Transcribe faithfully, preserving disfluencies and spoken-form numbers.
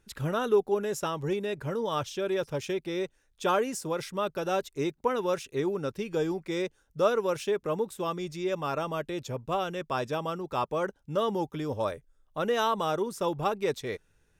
ઘણા લોકોને સાંભળીને ઘણું આશ્ચર્ય થશે કે ચાળીસ વર્ષમાં કદાચ એક પણ વર્ષ એવું નથી ગયું કે દર વર્ષે પ્રમુખ સ્વામીજીએ મારા માટે ઝભ્ભા અને પાયજામાનું કાપડ ન મોકલ્યું હોય અને આ મારું સૌભાગ્ય છે.